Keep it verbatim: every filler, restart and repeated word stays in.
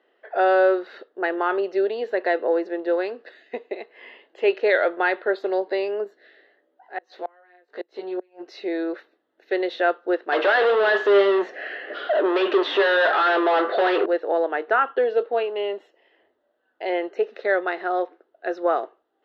of my mommy duties like I've always been doing. Take care of my personal things as far as continuing to finish up with my driving lessons, making sure I'm on point with all of my doctor's appointments, and taking care of my health as well.